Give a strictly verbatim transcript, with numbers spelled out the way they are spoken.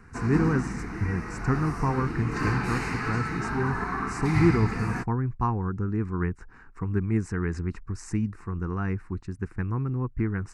As little as external power can change or suppress this will, so little can foreign power deliver it from the miseries which proceed from the life which is the phenomenal appearance